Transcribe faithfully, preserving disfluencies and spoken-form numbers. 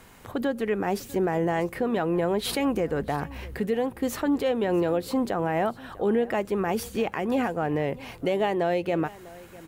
포도주를 마시지 말라는 그 명령은 실행되도다. 그들은 그 선지의 명령을 순종하여 오늘까지 마시지 아니하거늘 내가 너에게 마